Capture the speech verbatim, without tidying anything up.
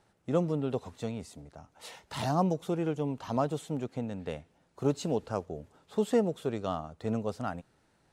이런 분들도 걱정이 있습니다. 다양한 목소리를 좀 담아줬으면 좋겠는데 그렇지 못하고 소수의 목소리가 되는 것은 아니